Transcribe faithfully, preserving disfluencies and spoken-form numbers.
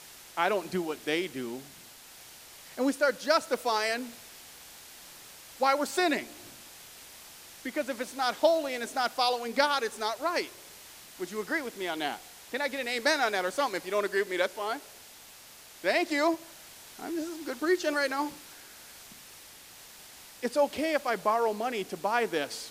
I don't do what they do. And we start justifying why we're sinning. Because if it's not holy and it's not following God, it's not right. Would you agree with me on that? Can I get an amen on that or something? If you don't agree with me, that's fine. Thank you. I'm, this is good preaching right now. It's okay if I borrow money to buy this,